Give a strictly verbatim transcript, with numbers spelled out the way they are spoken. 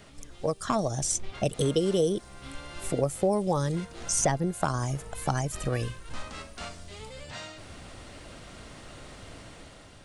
or call us at eight eight eight, four four one, seven five five three.